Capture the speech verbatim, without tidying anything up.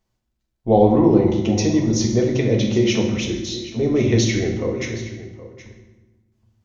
While ruling, he continued with significant educational pursuits, mainly history and poetry.